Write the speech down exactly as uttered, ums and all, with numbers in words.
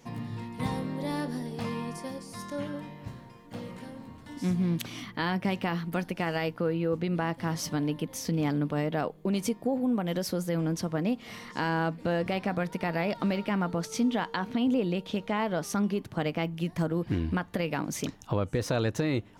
गायिका वर्तिका राईको यो बिम्ब आकाश भन्ने गीत सुनिहाल्नुभयो र उनी चाहिँ को हुन् भनेर सोच्दै हुनुहुन्छ भने गायिका वर्तिका राई अमेरिकामा बस्छिन् र आफैले लेखेका र सङ्गीत भरेका गीतहरू मात्रै गाउँछिन्। अब पेसाले चाहिँ